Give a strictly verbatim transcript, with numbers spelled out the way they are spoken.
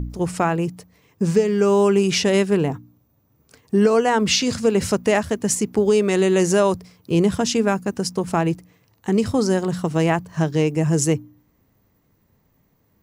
קטסטרופלית, ולא להישאב אליה. לא להמשיך ולפתח את הסיפורים, אלא לזהות, הנה חשיבה קטסטרופלית, אני חוזר לחוויית הרגע הזה.